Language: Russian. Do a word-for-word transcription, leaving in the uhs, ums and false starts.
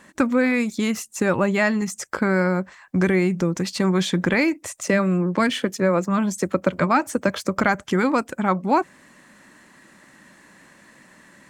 Чтобы есть лояльность к грейду. То есть чем выше грейд, тем больше у тебя возможности поторговаться. Так что краткий вывод — работа.